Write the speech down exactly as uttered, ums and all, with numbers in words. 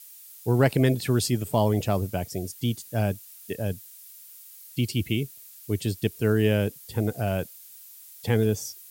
were recommended to receive the following childhood vaccines. D, uh, uh, D T P, which is diphtheria, ten, uh, tetanus,